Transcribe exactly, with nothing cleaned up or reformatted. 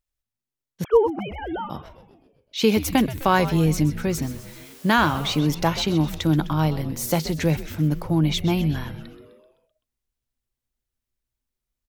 She had spent five years in prison. Now she was dashing off to an island set adrift from the Cornish mainland.